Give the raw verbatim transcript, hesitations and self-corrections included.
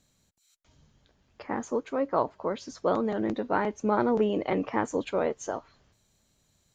Castletroy Golf Course is well known and divides Monaleen and Castletroy itself.